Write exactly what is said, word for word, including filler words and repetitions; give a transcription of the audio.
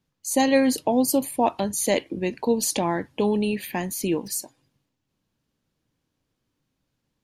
Sellers also fought on set with co-star Tony Franciosa.